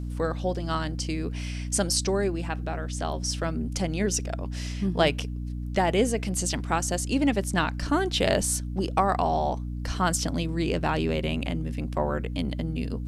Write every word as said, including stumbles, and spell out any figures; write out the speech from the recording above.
if we're holding on to some story we have about ourselves from ten years ago. Mm-hmm. Like, that is a consistent process. Even if it's not conscious, we are all constantly reevaluating and moving forward in a new